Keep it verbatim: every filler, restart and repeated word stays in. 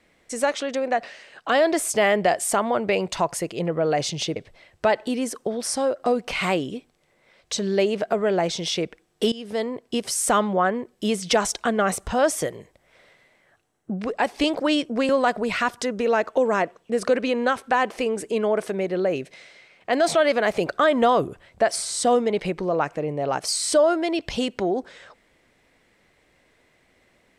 is actually doing that. I understand that someone being toxic in a relationship, but it is also okay to leave a relationship even if someone is just a nice person. I think we feel like we have to be like, all right, there's got to be enough bad things in order for me to leave. And that's not even, I think, I know that so many people are like that in their life. So many people